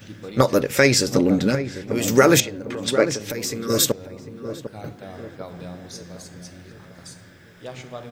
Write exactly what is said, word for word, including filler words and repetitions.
Not that it phases the Londoner, who is relishing the prospect of facing Arsenal.